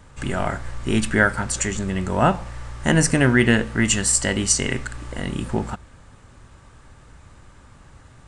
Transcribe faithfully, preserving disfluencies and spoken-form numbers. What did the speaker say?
B R. The H B R concentration is going to go up, and it's going to reach a, reach a steady state and equal concentration.